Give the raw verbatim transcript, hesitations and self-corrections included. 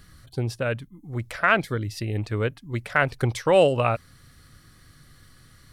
Instead, we can't really see into it. We can't control that.